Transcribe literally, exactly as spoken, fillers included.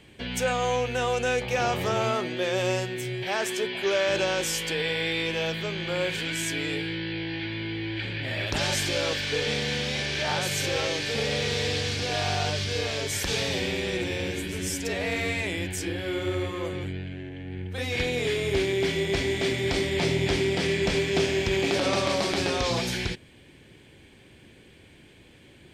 Don't know the government has declared a state of emergency, and I still think, I still think that the state is the state to be.